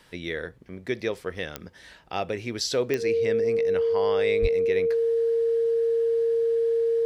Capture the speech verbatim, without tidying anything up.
a year. I mean, good deal for him. Uh, but he was so busy hemming and hawing and getting